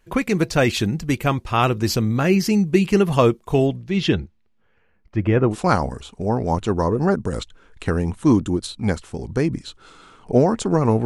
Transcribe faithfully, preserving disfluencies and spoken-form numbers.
quick invitation to become part of this amazing beacon of hope called Vision. Together with flowers, or watch a robin redbreast carrying food to its nest full of babies, or to run over